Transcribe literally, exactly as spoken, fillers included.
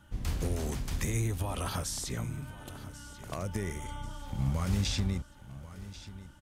ఓ దేవ రహస్యం అదే మనిషిని